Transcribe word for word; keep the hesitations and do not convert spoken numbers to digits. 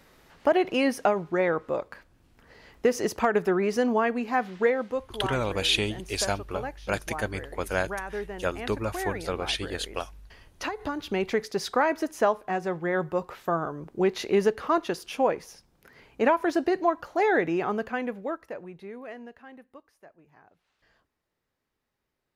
But it is a rare book. This is part of the reason why we have rare book libraries. L'estructura del vaixell és ampla, pràcticament quadrat, i el doble fons del vaixell és pla. Type Punch Matrix describes itself as a rare book firm, which is a conscious choice. It offers a bit more clarity on the kind of work that we do and the kind of books that we have.